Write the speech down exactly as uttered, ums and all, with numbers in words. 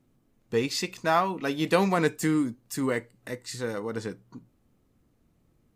basic now. Like, you don't want it too, too, ex, uh, what is it?